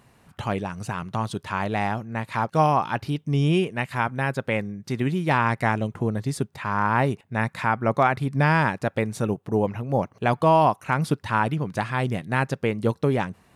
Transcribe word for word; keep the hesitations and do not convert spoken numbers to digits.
ถอยหลังสามตอนสุดท้ายแล้วนะครับก็อาทิตย์นี้นะครับน่าจะเป็นจิตวิทยาการลงทุนอาทิตย์สุดท้ายนะครับแล้วก็อาทิตย์หน้าจะเป็นสรุปรวมทั้งหมดแล้วก็ครั้งสุดท้ายที่ผมจะให้เนี่ยน่าจะเป็นยกตัวอย่าง